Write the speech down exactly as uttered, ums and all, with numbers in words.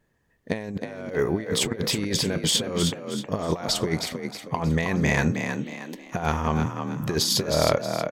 And uh, we sort of teased an episode uh, last week on Man Man Man. Um, this uh,